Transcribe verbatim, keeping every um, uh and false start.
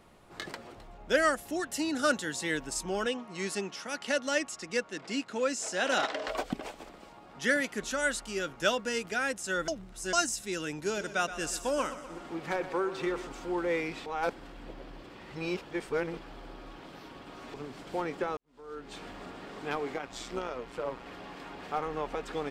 There are fourteen hunters here this morning using truck headlights to get the decoys set up. Jerry Kucharski of Del Bay Guide Service was feeling good about this farm. We've had birds here for four days. twenty thousand birds. Now we got snow, so I don't know if that's going to